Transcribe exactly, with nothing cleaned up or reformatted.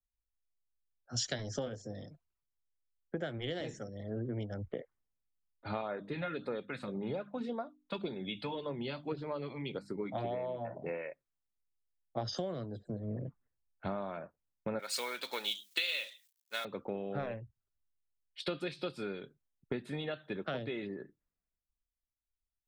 確かにそうですね。普段見れないですよね、海なんて。はい。ってなると、やっぱりその宮古島、特に離島の宮古島の海がすごい綺麗みたいで。あ、そうなんですね。はい。もうなんかそういうとこに行って、なんかこう、はい、一つ一つ別になってるコテージ